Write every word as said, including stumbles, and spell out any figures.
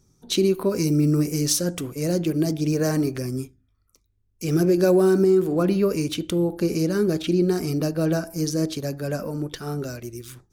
kiriko eminwe esatu era gyonna giriraaniganye. Emabega w'amenvu waliyo ekitooke era nga kirina endagala eza kiragala omutangaalirivu.